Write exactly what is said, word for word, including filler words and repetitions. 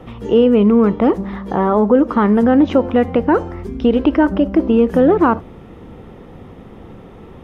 ඒ වෙනුවට ඔයගොල්ලෝ කන්න ගන්න චොක්ලට් එකක් කිරි ටිකක් එක්ක දිය කළ